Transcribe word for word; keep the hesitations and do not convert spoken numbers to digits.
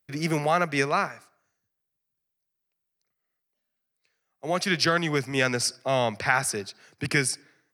Did he even want to be alive? I want you to journey with me on this um, passage because